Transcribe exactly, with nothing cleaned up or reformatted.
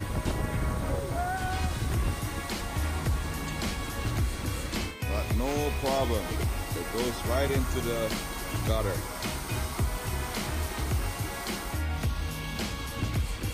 But no problem. It goes right into the gutter.